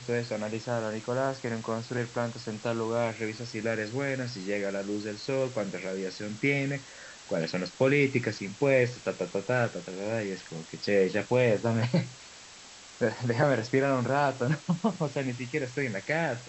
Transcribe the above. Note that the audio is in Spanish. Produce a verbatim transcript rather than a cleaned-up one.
Entonces analizaron a Nicolás, quieren construir plantas en tal lugar, revisa si el área es buena, si llega la luz del sol, cuánta radiación tiene, cuáles son las políticas, impuestos, ta ta ta ta ta ta, ta, y es como que, che, ya pues, dame, déjame respirar un rato, ¿no? O sea, ni siquiera estoy en la casa.